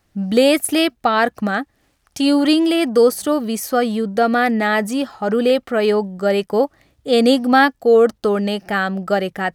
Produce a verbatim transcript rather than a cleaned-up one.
Bletchley पार्कमा, ट्युरिङले दोस्रो विश्वयुद्धमा नाजीहरूले प्रयोग गरेको एनिग्मा कोड तोड्ने काम गरेका